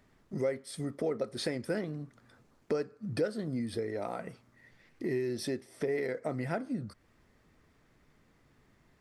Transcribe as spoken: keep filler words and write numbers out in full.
writes a report about the same thing, but doesn't use A I. Is it fair? I mean, how do you